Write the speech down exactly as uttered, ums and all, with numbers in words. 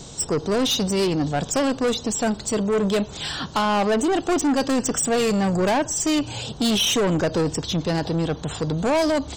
площади и на Дворцовой площади в Санкт-Петербурге. А Владимир Путин готовится к своей инаугурации, и еще он готовится к чемпионату мира по футболу.